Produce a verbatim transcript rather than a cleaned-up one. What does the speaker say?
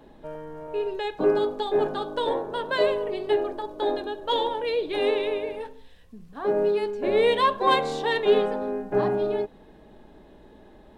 Il est pourtant temps, pourtant temps, ma mère, il est pourtant temps de me marier. Ma fille, tu n'as point de chemise, ma fille.